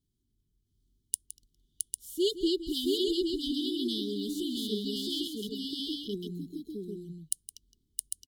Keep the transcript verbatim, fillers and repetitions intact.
C P P